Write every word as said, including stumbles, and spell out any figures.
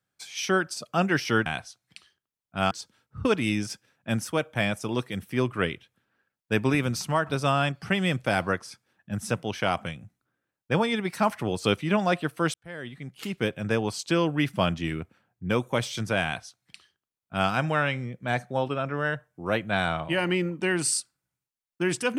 shirts, undershirt, mask, uh, hoodies, and sweatpants that look and feel great. They believe in smart design, premium fabrics, and simple shopping. They want you to be comfortable, so if you don't like your first pair, you can keep it, and they will still refund you. No questions asked. Uh, I'm wearing Mack Weldon underwear right now. Yeah, I mean, there's there's definitely